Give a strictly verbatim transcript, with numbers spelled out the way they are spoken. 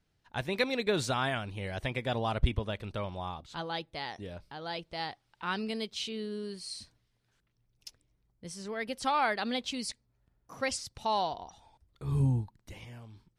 I think I'm going to go Zion here. I think I got a lot of people that can throw him lobs. I like that. Yeah. I like that. I'm going to choose – this is where it gets hard. I'm going to choose Chris Paul. Ooh, damn.